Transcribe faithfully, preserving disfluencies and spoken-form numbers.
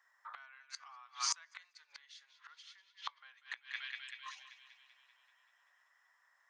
parents are second generation Russian American.